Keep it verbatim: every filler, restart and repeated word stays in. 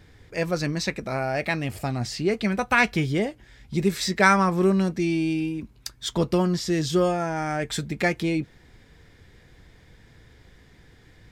έβαζε μέσα και τα έκανε ευθανασία και μετά τα άκαιγε, γιατί φυσικά άμα βρούνε ότι σκοτώνει ζώα εξωτικά και